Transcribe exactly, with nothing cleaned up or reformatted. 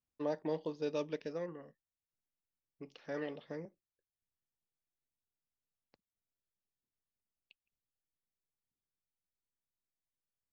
معاك موقف زي ده قبل كده مع امتحان ولا حاجة؟